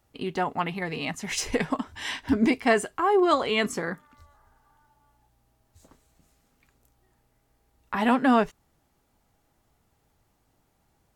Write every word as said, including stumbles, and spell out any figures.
you don't want to hear the answer to, because I will answer. I don't know if